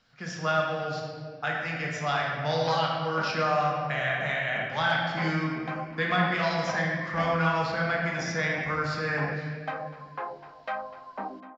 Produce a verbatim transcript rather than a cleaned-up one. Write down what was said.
levels. I think it's like Moloch worship and, and Black Cube. They might be all the same Chronos. They might be the same person.